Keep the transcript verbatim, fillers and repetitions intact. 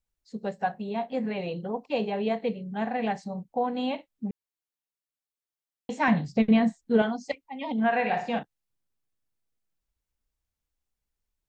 supuesta tía, y reveló que ella había tenido una relación con él de seis años, tenían, duraron seis años en una relación.